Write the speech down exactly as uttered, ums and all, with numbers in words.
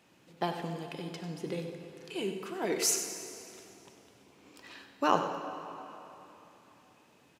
bathroom like eight times a day. Ew, gross. Well,